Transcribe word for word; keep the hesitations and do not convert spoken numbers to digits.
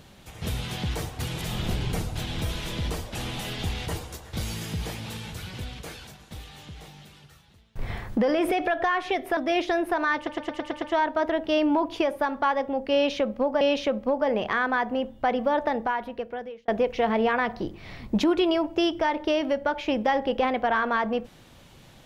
दिल्ली से प्रकाशित संदेशन समाचार पत्र के मुख्य संपादक मुकेश भुगल भुगल ने आम आदमी परिवर्तन पार्टी के प्रदेश अध्यक्ष हरियाणा की झूठी नियुक्ति करके विपक्षी दल के कहने पर आम आदमी